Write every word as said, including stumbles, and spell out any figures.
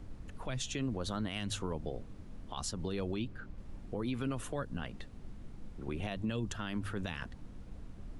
question was unanswerable, possibly a week or even a fortnight. We had no time for that.